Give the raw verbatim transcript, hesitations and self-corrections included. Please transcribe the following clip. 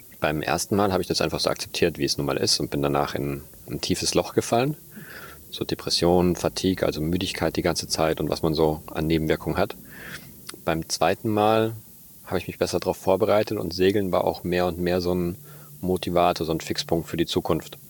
beim ersten Mal habe ich das einfach so akzeptiert, wie es nun mal ist und bin danach in ein tiefes Loch gefallen. So Depression, Fatigue, also Müdigkeit die ganze Zeit und was man so an Nebenwirkungen hat. Beim zweiten Mal habe ich mich besser darauf vorbereitet und Segeln war auch mehr und mehr so ein Motivator, so ein Fixpunkt für die Zukunft.